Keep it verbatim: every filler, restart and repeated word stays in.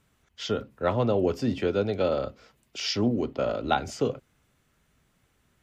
是，然后呢，我自己觉得那个十五的蓝色